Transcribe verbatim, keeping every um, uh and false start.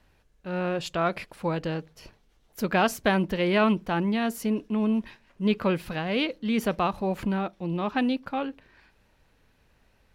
äh, stark gefordert. Zu Gast bei Andrea und Tanja sind nun Nicole Frey, Lisa Bachhofner und nachher Nicole.